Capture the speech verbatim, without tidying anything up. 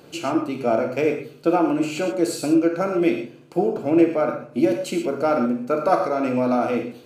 शांति कारक है तथा मनुष्यों के संगठन में फूट होने पर यह अच्छी प्रकार मित्रता कराने वाला है।